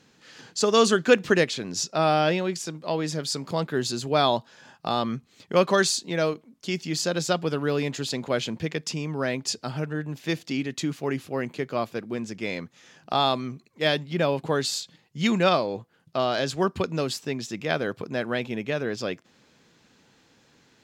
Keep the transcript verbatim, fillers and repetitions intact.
So those are good predictions. Uh, you know, we always have some clunkers as well. Um, well, of course, you know, Keith, you set us up with a really interesting question. Pick a team ranked one fifty to two forty-four in kickoff that wins a game. Um, and, you know, of course, you know, uh, as we're putting those things together, putting that ranking together, it's like,